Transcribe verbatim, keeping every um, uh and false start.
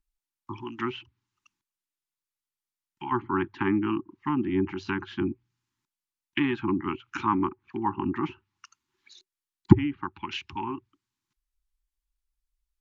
one hundred. four for rectangle from the intersection eight hundred comma four hundred. P for push pull